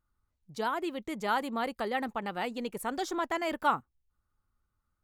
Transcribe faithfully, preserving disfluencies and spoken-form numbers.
ஜாதி விட்டு ஜாதி மாறி கல்யாணம் பண்ணவன் இன்னைக்கு சந்தோஷமா தானே இருக்கான்?